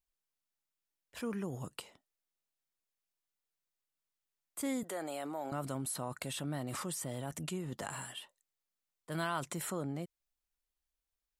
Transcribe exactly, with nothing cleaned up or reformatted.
Prolog. Tiden är många av de saker som människor säger att Gud är. Den har alltid funnits